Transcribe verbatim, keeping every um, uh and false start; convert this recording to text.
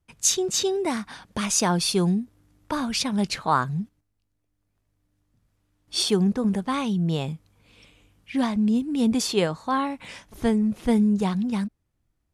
轻轻地把小熊抱上了床。熊洞的外面，软绵绵的雪花纷纷扬扬。